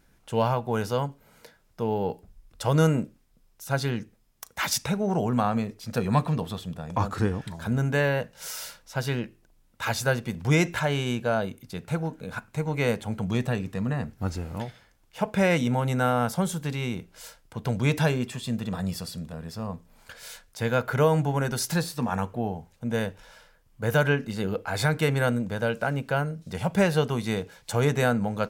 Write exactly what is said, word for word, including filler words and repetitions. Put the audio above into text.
좋아하고 해서 또 저는 사실 다시 태국으로 올 마음이 진짜 요만큼도 없었습니다. 아 그래요? 갔는데 사실 아시다시피 무에타이가 이제 태국 태국의 정통 무에타이이기 때문에 맞아요. 협회 임원이나 선수들이 보통 무에타이 출신들이 많이 있었습니다. 그래서 제가 그런 부분에도 스트레스도 많았고, 근데 메달을 이제 아시안 게임이라는 메달을 따니까 이제 협회에서도 이제 저에 대한 뭔가